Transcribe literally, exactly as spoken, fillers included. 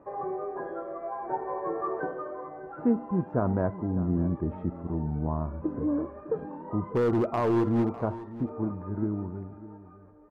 Fetița mea cu minte și frumoasă, cu părul auriu ca sticul grâului,